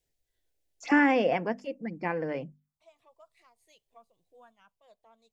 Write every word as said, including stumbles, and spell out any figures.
ใช่แอมก็คิดเหมือนกันเลยเพลงเขาก็คลาสสิกพอสมควรนะเปิดตอนนี้